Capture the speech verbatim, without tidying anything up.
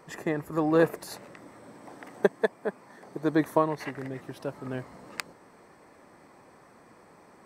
Can for the lift. With the big funnel so you can make your stuff in there.